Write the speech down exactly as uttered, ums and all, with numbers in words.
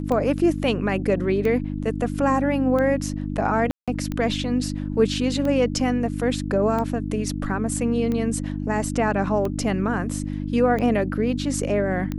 For if you think, my good reader, that the flattering words, the ardent expressions, which usually attend the first go-off of these promising unions last out a whole ten months, you are in egregious error.